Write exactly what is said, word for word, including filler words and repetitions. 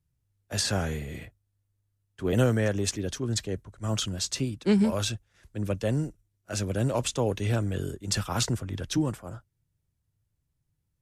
Altså, øh, du ender jo med at læse litteraturvidenskab på Københavns Universitet mm-hmm. også. Men hvordan, altså, hvordan opstår det her med interessen for litteraturen for dig?